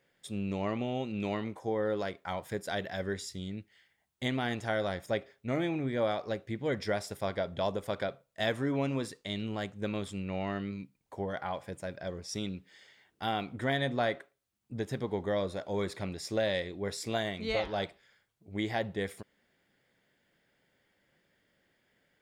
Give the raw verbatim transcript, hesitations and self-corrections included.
normal normcore like outfits I'd ever seen in my entire life. Like normally when we go out, like people are dressed the fuck up, dolled the fuck up. Everyone was in like the most normcore outfits I've ever seen. Um, granted, like the typical girls that always come to slay were slaying, yeah. but like we had different